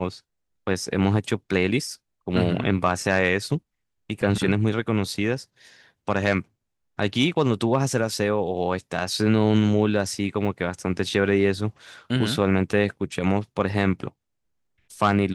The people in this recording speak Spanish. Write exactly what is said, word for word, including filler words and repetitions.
pues hemos hecho playlists como Ujú. en base a eso y canciones muy reconocidas. Por ejemplo, aquí cuando tú vas a hacer aseo o estás en un mood así como que bastante chévere y eso, Ujú. usualmente escuchamos, por ejemplo, Fanny